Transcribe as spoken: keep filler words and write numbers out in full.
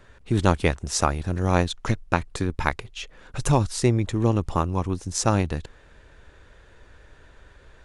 He was not yet in sight, and her eyes crept back to the package, her thoughts seeming to run upon what was inside it.